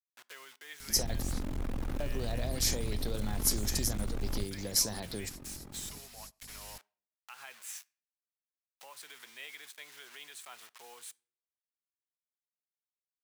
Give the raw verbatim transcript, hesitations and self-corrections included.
Február elsejétől március tizenötödikéig lesz lehetős.